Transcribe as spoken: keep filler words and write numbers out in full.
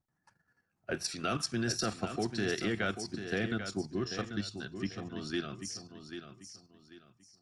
Als Finanzminister verfolgte er ehrgeizige Pläne zur wirtschaftlichen Entwicklung Neuseelands.